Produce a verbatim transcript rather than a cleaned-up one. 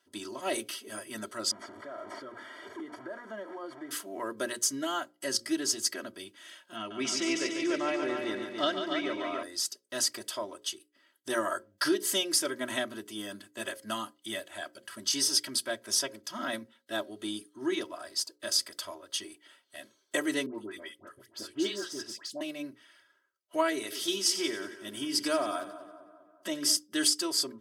be like uh, in the presence of God. So it's better than it was before, but it's not as good as it's going to be. Uh, we say that you and I live in unrealized eschatology. There are good things that are going to happen at the end that have not yet happened. When Jesus comes back the second time, that will be realized eschatology, and everything will be made perfect. So Jesus is explaining why if he's here and he's God, things there's still some